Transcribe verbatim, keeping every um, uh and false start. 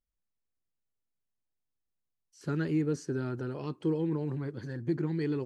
سنة ايه بس؟ ده ده لو قعد طول عمره عمره ما يبقى زي البيج رامي الا لو